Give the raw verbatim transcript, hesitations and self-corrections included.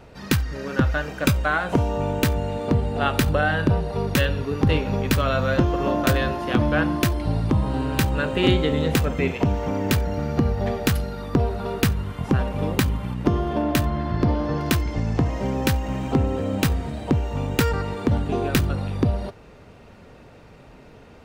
menggunakan kertas, lakban, dan gunting. Itu alat-alat yang perlu kalian siapkan. Hmm, nanti jadinya seperti ini. Satu. Tiga, empat, lima.